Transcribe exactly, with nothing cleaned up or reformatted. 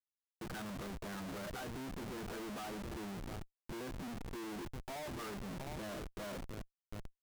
kind of break down, but I do suggest everybody to listen to all versions that, that